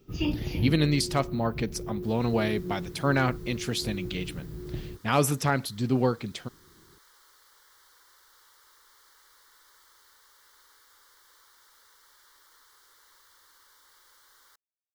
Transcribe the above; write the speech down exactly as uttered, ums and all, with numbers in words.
Even in these tough markets, I'm blown away by the turnout, interest, and engagement. Now's the time to do the work and turn.